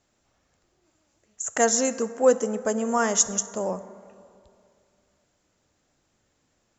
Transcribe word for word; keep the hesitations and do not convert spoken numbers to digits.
скажи тупой ты не понимаешь ничто